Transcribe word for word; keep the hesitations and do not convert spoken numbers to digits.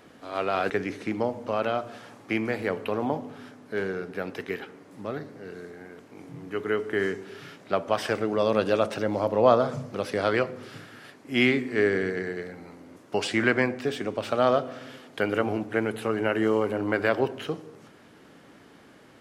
A la que dijimos para pymes y autónomos eh, de Antequera, ¿vale? Eh, yo creo que las bases reguladoras ya las tenemos aprobadas, gracias a Dios, y eh, posiblemente, si no pasa nada, tendremos un pleno extraordinario en el mes de agosto